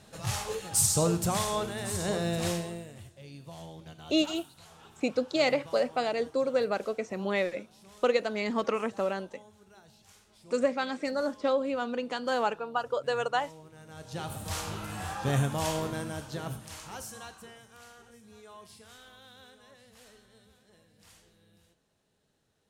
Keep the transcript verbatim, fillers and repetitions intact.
Y si tú quieres, puedes pagar el tour del barco que se mueve, porque también es otro restaurante. Entonces van haciendo los shows y van brincando de barco en barco. De verdad es...